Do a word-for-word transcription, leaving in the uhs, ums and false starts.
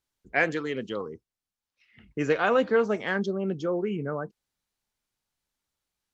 Angelina Jolie. He's like, I like girls like Angelina Jolie, you know, like